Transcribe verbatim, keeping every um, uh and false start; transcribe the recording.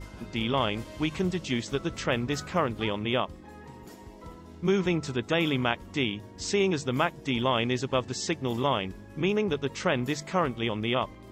D line, we can deduce that the trend is currently on the up. Moving to the daily M A C D, seeing as the M A C D line is above the signal line, meaning that the trend is currently on the up.